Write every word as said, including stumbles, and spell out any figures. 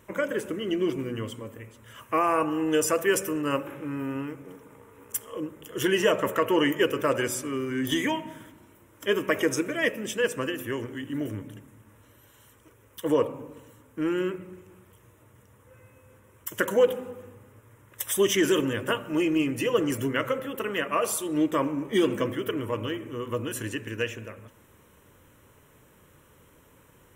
адрес, то мне не нужно на него смотреть. А, соответственно, железяка, в которой этот адрес ее, этот пакет забирает и начинает смотреть его, ему внутрь. Вот. Так вот, в случае Ethernet мы имеем дело не с двумя компьютерами, а с ну, там, эн компьютерами в одной, в одной среде передачи данных.